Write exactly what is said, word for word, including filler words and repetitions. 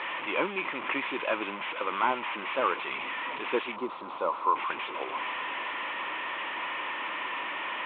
The only conclusive evidence of a man's sincerity is that he gives himself for a principle.